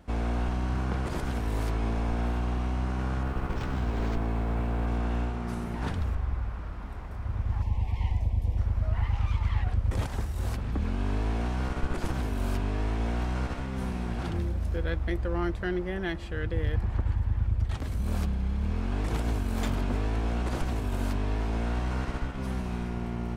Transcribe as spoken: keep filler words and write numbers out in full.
Did I make the wrong turn again? I sure did.